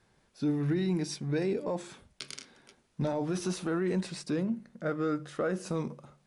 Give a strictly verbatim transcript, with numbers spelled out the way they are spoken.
The reading is way off. Now this is very interesting. I will try some